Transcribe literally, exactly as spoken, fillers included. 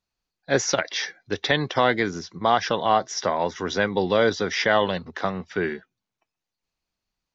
As such, the Ten Tigers' martial arts styles resemble those of Shaolin Kung Fu.